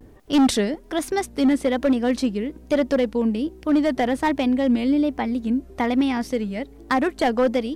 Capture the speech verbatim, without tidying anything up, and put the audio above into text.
இன்று கிறிஸ்துமஸ் தின சிறப்பு நிகழ்ச்சியில் திருத்துறைப்பூண்டி புனித தெரசால் பெண்கள் மேல்நிலைப் பள்ளியின் தலைமை ஆசிரியர் அருட்சகோதரி